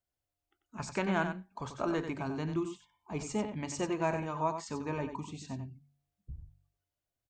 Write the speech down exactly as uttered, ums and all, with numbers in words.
Azkenean, kostaldetik aldenduz, haize mesedegarriagoak zeudela ikusi zen.